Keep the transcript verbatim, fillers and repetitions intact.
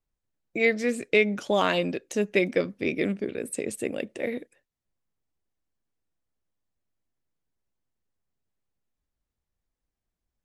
You're just inclined to think of vegan food as tasting like dirt.